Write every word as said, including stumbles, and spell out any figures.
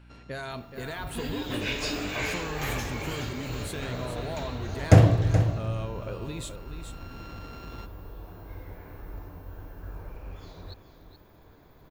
Um, it absolutely affirms the conclusion we've been saying all along. We're down uh, at least at least.